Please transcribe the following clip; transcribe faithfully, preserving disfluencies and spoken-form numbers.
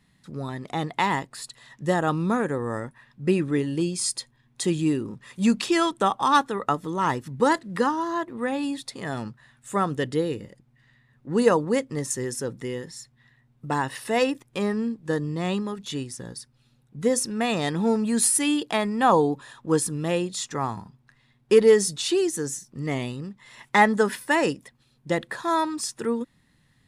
one and asked that a murderer be released to you. You killed the author of life, but God raised him from the dead. We are witnesses of this. By faith in the name of Jesus, this man whom you see and know was made strong. It is Jesus' name and the faith that comes through